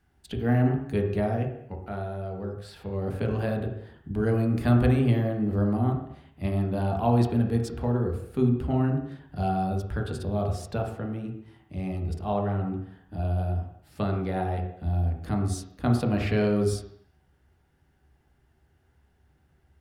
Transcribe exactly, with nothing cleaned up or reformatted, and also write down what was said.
Instagram, good guy, uh, works for Fiddlehead Brewing Company here in Vermont, and uh, always been a big supporter of food porn. Uh, has purchased a lot of stuff from me, and just all around uh, fun guy. Uh, comes comes to my shows.